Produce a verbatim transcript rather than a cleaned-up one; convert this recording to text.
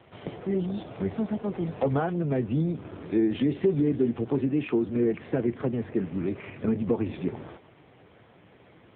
Le lit, le cent cinquante et un. Roman m'a dit, euh, j'ai essayé de lui proposer des choses, mais elle savait très bien ce qu'elle voulait. Elle m'a dit, Boris, viens.